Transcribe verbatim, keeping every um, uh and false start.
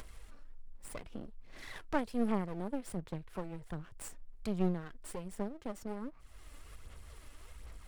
said he. "But you had another subject for your thoughts. Did you not say so just now?"